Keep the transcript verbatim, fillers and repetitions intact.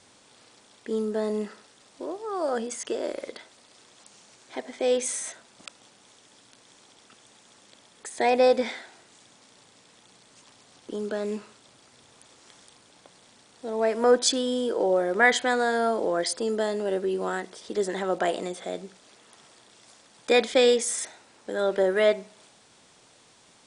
Bean Bun. Oh, he's scared. Happy face. Excited. Bean Bun. Little white mochi or marshmallow or steam bun, whatever you want. He doesn't have a bite in his head. Dead face with a little bit of red